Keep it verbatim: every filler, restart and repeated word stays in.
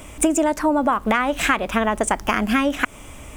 จริงๆแล้วโทรมาบอกได้ค่ะเดี๋ยวทางเราจะจัดการให้ค่ะ